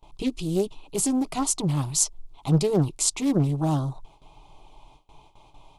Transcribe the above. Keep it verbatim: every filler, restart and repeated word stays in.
P P is in the Custom House and doing extremely well.